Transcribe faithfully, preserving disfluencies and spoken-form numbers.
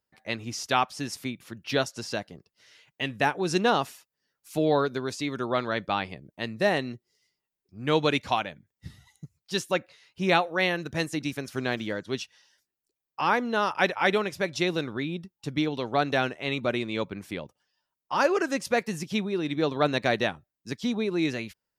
and he stops his feet for just a second. And that was enough for the receiver to run right by him. And then nobody caught him. Just like he outran the Penn State defense for ninety yards, which I'm not, I, I don't expect Jalen Reed to be able to run down anybody in the open field. I would have expected Zakee Wheatley to be able to run that guy down. Zakee Wheatley is a